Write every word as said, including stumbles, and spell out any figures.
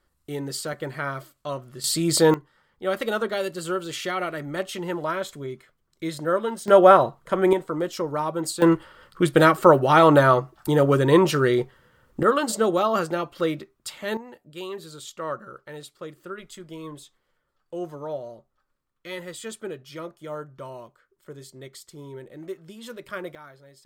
in the second half of the season. You know, I think another guy that deserves a shout out, I mentioned him last week, is Nerlens Noel, coming in for Mitchell Robinson, who's been out for a while now, you know, with an injury. Nerlens Noel has now played ten games as a starter and has played thirty-two games overall and has just been a junkyard dog for this Knicks team. And, and th- these are the kind of guys, and I